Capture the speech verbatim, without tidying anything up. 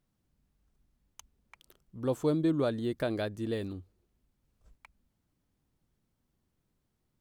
Blofuem be lua lié kangga di lenu.